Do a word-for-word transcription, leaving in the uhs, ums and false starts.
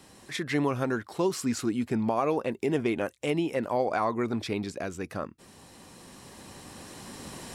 Structure Dream one hundred closely so that you can model and innovate on any and all algorithm changes as they come.